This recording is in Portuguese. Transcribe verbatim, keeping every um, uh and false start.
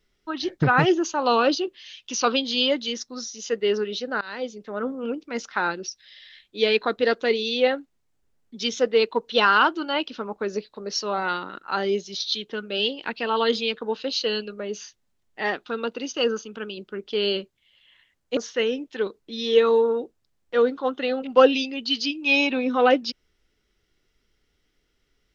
de trás dessa loja, que só vendia discos e C Ds originais, então eram muito mais caros. E aí, com a pirataria de C D copiado, né, que foi uma coisa que começou a, a existir também, aquela lojinha acabou fechando, mas é, foi uma tristeza, assim, pra mim, porque eu no centro e eu, eu encontrei um bolinho de dinheiro enroladinho